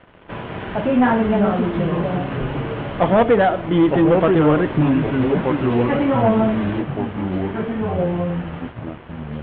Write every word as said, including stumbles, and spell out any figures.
Kasi naalagyan ng sityo. Ako nga pinabihitin mo pati warit mo. Kasi noon. Kasi noon.